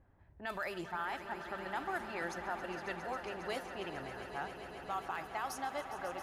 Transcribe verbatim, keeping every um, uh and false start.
Number eighty-five comes from the number of years the company's been working with Feeding America. About five thousand of it will go to